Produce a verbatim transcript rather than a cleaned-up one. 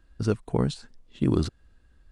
As of course she was